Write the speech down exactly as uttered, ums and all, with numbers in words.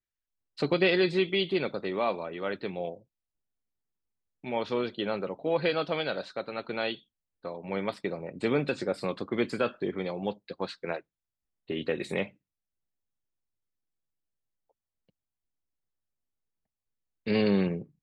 そこで エルジービーティー の方にわーわー言われても、もう正直なんだろう、公平のためなら仕方なくないとは思いますけどね。自分たちがその特別だというふうに思ってほしくないって言いたいですね。うん。